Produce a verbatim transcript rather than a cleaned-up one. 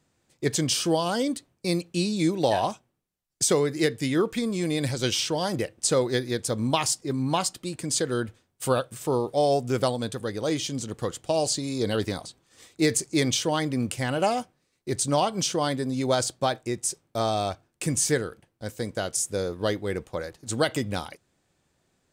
It's enshrined in E U law. Yeah. So it, it, the European Union has enshrined it. So it, it's a must. It must be considered for, for all the development of regulations and approach policy and everything else. It's enshrined in Canada. It's not enshrined in the U S, but it's uh, considered. I think that's the right way to put it. It's recognized.